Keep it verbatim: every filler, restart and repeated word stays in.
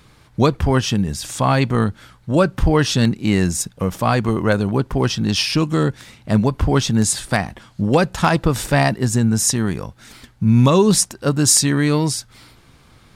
What portion is fiber? What portion is, or fiber rather, what portion is sugar and what portion is fat? What type of fat is in the cereal? Most of the cereals